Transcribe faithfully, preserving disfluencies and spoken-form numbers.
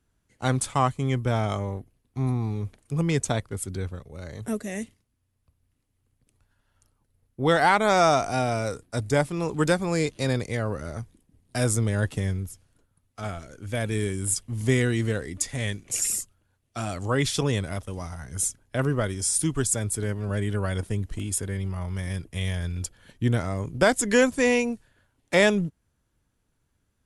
I'm talking about, mm, let me attack this a different way. Okay. We're at a, a, a definite, we're definitely in an era as Americans uh, that is very, very tense, uh, racially and otherwise. Everybody is super sensitive and ready to write a think piece at any moment. And, you know, that's a good thing and